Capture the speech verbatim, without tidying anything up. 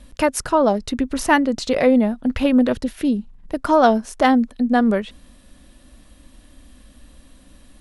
cat's collar to be presented to the owner on payment of the fee, the collar stamped and numbered.